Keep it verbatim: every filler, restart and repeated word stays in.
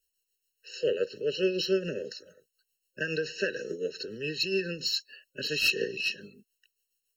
Follett was also an author and a Fellow of the Museums Association.